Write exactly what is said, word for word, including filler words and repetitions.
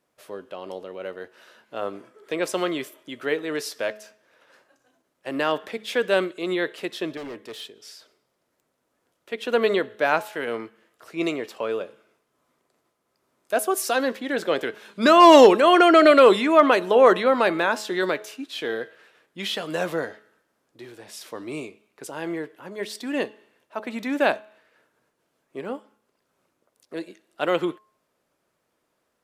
for Donald or whatever. Um, think of someone you, you greatly respect, and now picture them in your kitchen doing your dishes. Picture them in your bathroom cleaning your toilet. That's what Simon Peter is going through. No, no, no, no, no, no. You are my Lord. You are my master. You're my teacher. You shall never do this for me because I'm your, I'm your student. How could you do that? You know? I don't know who